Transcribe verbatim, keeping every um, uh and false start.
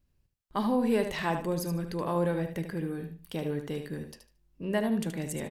A hóhélt hátborzongató aura vette körül, kerülték őt. De nem csak ezért.